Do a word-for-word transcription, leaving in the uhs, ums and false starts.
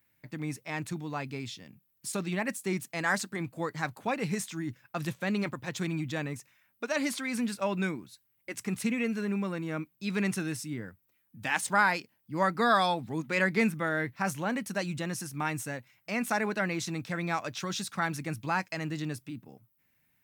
and tubal ligation. So the United States and our Supreme Court have quite a history of defending and perpetuating eugenics, but that history isn't just old news. It's continued into the new millennium, even into this year. That's right, your girl, Ruth Bader Ginsburg, has lended to that eugenicist mindset and sided with our nation in carrying out atrocious crimes against Black and Indigenous people.